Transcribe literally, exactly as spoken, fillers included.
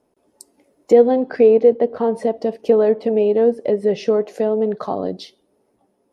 Dillon created the concept of Killer Tomatoes as a short film in college.